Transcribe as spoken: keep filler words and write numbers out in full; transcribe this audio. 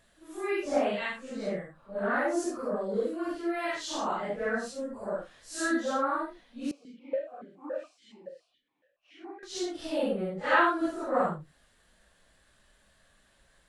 Every day after dinner, when I was a girl living with your Aunt Shaw at Beresford Court, Sir John used to get on the first George and came and down with the rum.